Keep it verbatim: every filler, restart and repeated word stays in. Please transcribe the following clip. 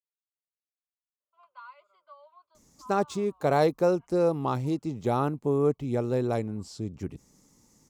سنہَ چھِ کریکل تہٕ ماہے تہِ جان پٲٹھۍ یلہٕ لاینن سۭتۍ جُڑِتھ ۔